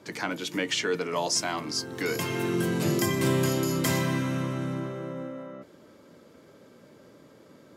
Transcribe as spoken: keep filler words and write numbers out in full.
to kind of just make sure that it all sounds good.